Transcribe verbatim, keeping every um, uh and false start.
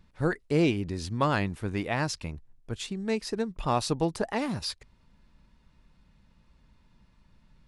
Her aid is mine for the asking, but she makes it impossible to ask.